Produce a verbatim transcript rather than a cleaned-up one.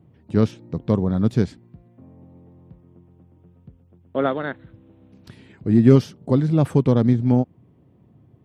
Josh, doctor, buenas noches. Hola, buenas. Oye, Josh, ¿cuál es la foto ahora mismo